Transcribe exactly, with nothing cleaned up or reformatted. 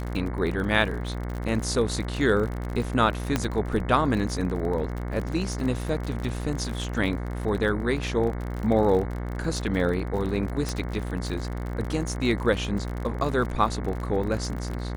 in greater matters, and so secure, if not physical predominance in the world, at least an effective defensive strength for their racial, moral, customary, or linguistic differences against the aggressions of other possible coalescences.